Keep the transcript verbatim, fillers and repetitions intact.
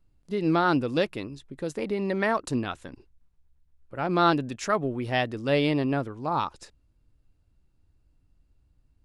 Didn't mind the lickings because they didn't amount to nothing. But I minded the trouble we had to lay in another lot.